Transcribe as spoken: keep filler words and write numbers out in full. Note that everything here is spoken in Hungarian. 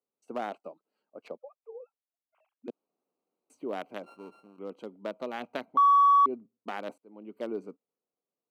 Ezt vártam a csapattól. De Stuart Hesbrookról csak betalálták, bár ezt mondjuk előzött